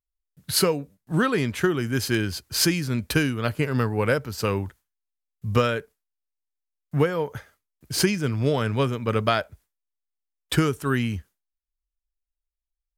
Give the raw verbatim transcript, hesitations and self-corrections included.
so really and truly, this is season two, and I can't remember what episode, but, well, season one wasn't but about two or three